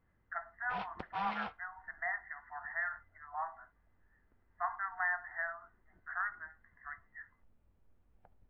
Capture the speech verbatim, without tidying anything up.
Costello's father built a mansion for her in London, Sunderland House in Curzon Street.